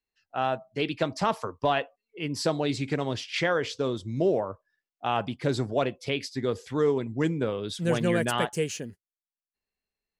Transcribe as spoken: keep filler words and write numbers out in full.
uh, they become tougher. But in some ways, you can almost cherish those more uh, because of what it takes to go through and win those. And there's when no you're expectation. Not,